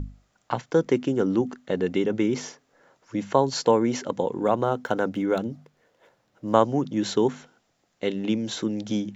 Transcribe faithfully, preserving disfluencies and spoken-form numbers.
after taking A Look At The Database We found stories about Rama Kannabiran Mahmood Yusof and Lim Sun Gee